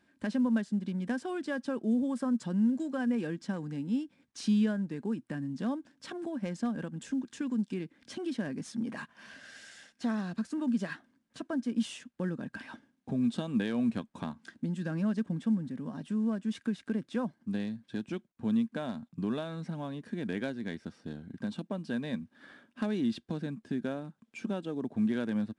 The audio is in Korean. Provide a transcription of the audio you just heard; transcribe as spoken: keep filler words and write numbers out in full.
다시 한번 말씀드립니다. 서울 지하철 오 호선 전 구간의 열차 운행이 지연되고 있다는 점 참고해서 여러분 출근길 챙기셔야겠습니다. 자, 박순봉 기자, 첫 번째 이슈 뭘로 갈까요? 공천 내용 격화. 민주당이 어제 공천 문제로 아주 아주 시끌시끌했죠? 네, 제가 쭉 보니까 논란 상황이 크게 네 가지가 있었어요. 일단 첫 번째는 하위 이십 퍼센트가 추가적으로 공개가 되면서